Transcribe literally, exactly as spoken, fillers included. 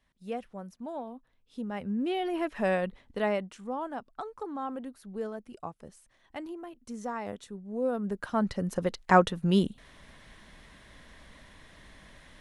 Yet once more he might merely have heard that I had drawn up Uncle Marmaduke's will at the office, and he might desire to worm the contents of it out of me.